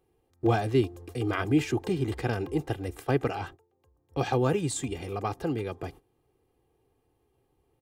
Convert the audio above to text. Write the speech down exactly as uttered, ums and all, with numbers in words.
waa adeeg ay macaamiishu ka heli karaan internet fiber ah oo xawaarihiisu yahay labaatan megabyte